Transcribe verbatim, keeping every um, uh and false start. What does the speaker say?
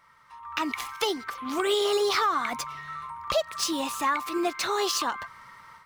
And think really hard. Picture yourself in the toy shop.